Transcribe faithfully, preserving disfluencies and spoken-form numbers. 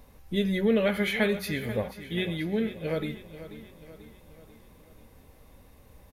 Yal yiwen ɣef wacḥal i tt-yebḍa, yal yiwen ɣer